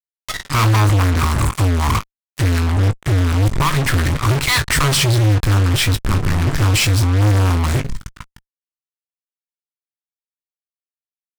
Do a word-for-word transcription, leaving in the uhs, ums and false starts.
I love my daughter a lot. And, you know, body training. I can't trust she's going to tell me she's pooping until she's a little awake.